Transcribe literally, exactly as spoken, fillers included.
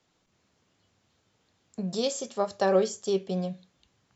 десять во второй степени